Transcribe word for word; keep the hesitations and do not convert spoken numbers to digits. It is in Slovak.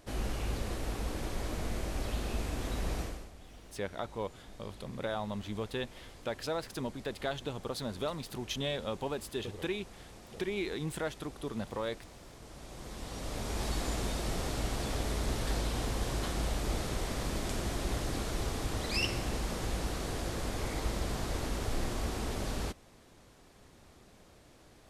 ako v tom reálnom živote. Tak sa vás chcem opýtať každého, prosím vás, veľmi stručne, povedzte, že tri, tri infraštruktúrne projekty.